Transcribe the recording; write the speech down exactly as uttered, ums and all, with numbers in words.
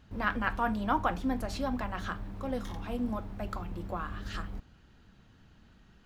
ณณตอนนี้เนาะก่อนที่มันจะเชื่อมกันนะคะก็เลยขอให้งดไปก่อนดีกว่าค่ะ